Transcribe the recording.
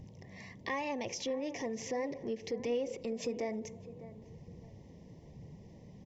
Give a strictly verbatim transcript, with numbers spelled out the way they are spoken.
I am extremely concerned with today's incident.